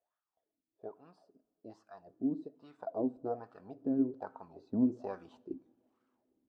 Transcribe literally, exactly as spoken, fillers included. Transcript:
Für uns ist eine positive Aufnahme der Mitteilung der Kommission sehr wichtig.